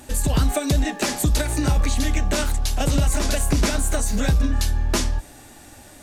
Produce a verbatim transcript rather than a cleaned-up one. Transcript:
Willst du anfangen, den Tag zu treffen, hab ich mir gedacht. Also lass am besten ganz das rappen.